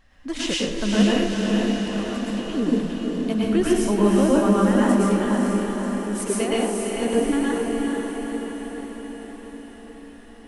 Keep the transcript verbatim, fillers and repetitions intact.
The ship American and Chris overheard one man saying, "Skidder, the banana."